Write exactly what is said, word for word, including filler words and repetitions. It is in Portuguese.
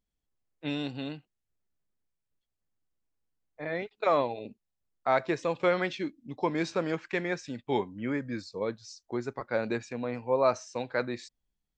Uhum. É, então, a questão foi realmente, no começo também eu fiquei meio assim, pô, mil episódios, coisa pra caramba, deve ser uma enrolação cada história.